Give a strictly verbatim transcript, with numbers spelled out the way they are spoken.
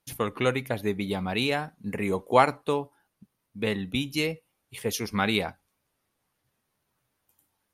folclóricas de Villa María, Río Cuarto, Bellville y Jesús María.